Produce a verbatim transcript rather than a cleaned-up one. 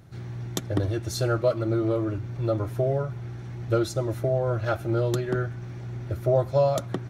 and then hit the center button to move over to number four. Dose number four, half a milliliter at four o'clock.